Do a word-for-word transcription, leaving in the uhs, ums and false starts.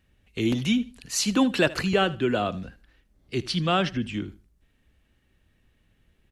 Et il dit, si donc la triade de l'âme est image de Dieu,